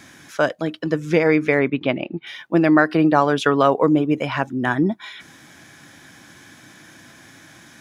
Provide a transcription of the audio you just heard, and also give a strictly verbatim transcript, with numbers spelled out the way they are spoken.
foot, like in the very, very beginning when their marketing dollars are low, or maybe they have none.